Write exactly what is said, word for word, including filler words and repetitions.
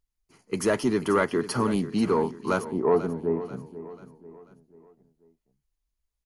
Executive Director Tony Beadle left the organization.